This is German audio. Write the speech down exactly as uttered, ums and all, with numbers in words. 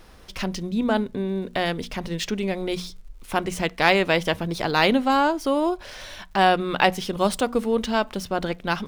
Ich kannte niemanden, ähm, ich kannte den Studiengang nicht, fand ich es halt geil, weil ich da einfach nicht alleine war, so. Ähm, als ich in Rostock gewohnt habe, das war direkt nach dem